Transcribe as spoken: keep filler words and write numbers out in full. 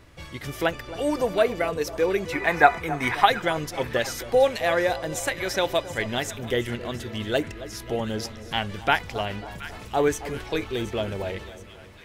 You can flank all the way around this building to end up in the high grounds of their spawn area and set yourself up for a nice engagement onto the late spawners and backline. I was completely blown away.